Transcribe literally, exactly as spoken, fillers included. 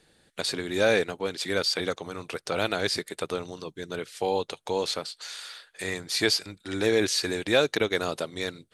Las celebridades no pueden ni siquiera salir a comer a un restaurante, a veces que está todo el mundo pidiéndole fotos, cosas. Eh, si es level celebridad, creo que nada, también.